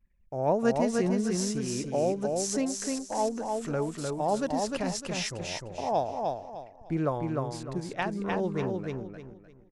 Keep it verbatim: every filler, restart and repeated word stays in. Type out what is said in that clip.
All that all is that in is the sea, sea, all that sinks, all that floats, all that is cast ashore, all belongs, belongs to the Admiral Wingling.